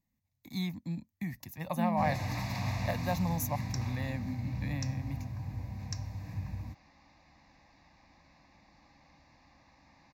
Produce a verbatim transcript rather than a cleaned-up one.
i ukevis. Altså jeg var helt, det er sånn svart hull i, i mitt